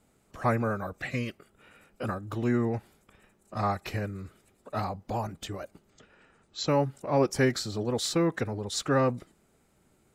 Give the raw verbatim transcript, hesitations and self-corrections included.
primer and our paint and our glue uh, can uh, bond to it. So all it takes is a little soak and a little scrub.